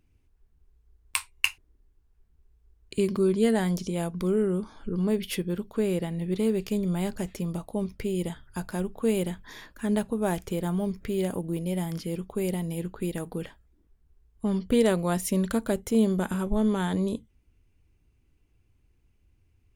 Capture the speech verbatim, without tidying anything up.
Eiguru ry'erangi ya bururu ririmu ebicu birikwera nibireebeka enyima y'akatimba k'omupiira akarikwera kandi aku baateeramu omupiira ogwine erangi erikwera n'erikwiragura. Omupiira gwatsindika akatimba ahabw'amaani.